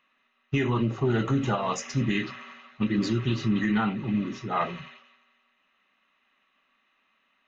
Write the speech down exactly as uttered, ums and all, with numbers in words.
Hier wurden früher Güter aus Tibet und dem südlichen Yunnan umgeschlagen.